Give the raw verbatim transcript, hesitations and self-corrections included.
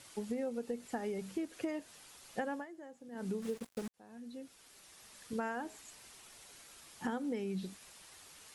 ouvir, eu vou ter que sair aqui, porque era mais essa minha dúvida que foi tarde. Mas amei.